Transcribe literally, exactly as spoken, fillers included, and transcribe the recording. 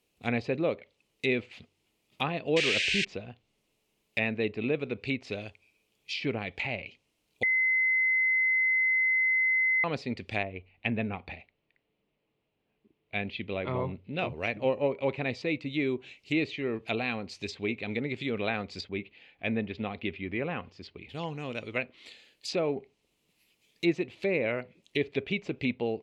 And I said, look, if I order a pizza and they deliver the pizza, should I pay? Or promising to pay and then not pay? And she'd be like, well, oh. no, right? Or, or or can I say to you, here's your allowance this week. I'm going to give you an allowance this week and then just not give you the allowance this week. No, no, that would be right. So is it fair if the pizza people